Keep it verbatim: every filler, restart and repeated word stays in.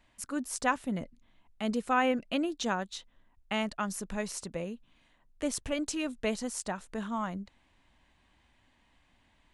There's good stuff in it, and if I am any judge, and I'm supposed to be, there's plenty of better stuff behind.